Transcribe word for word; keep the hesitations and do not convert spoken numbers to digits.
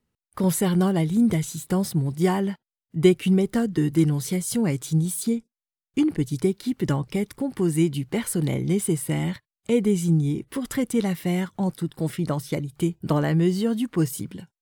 Concernant la ligne d'assistance mondiale, dès qu'une méthode de dénonciation est initiée, une petite équipe d'enquête composée du personnel nécessaire est désignée pour traiter l'affaire en toute confidentialité dans la mesure du possible.